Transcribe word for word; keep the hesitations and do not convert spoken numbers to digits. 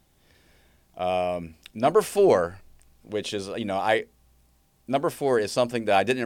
Um, number four, which is, you know, I, number four is something that I didn't